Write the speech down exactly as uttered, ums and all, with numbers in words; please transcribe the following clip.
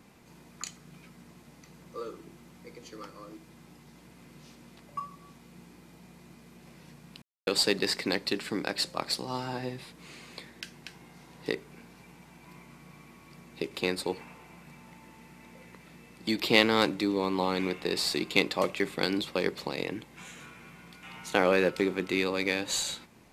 Hello, making sure my on. It'll say disconnected from Xbox Live. Hit hit cancel. You cannot do online with this, so you can't talk to your friends while you're playing. It's not really that big of a deal, I guess.